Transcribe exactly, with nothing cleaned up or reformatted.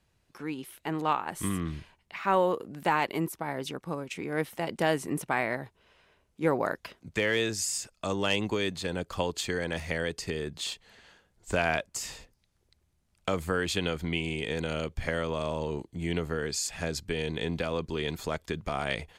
grief and loss, mm. how that inspires your poetry, or if that does inspire your work. There is a language and a culture and a heritage that a version of me in a parallel universe has been indelibly inflected by.